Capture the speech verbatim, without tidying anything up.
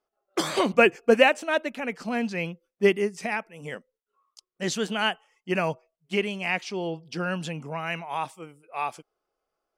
but but that's not the kind of cleansing that is happening here. This was not, you know, getting actual germs and grime off of off of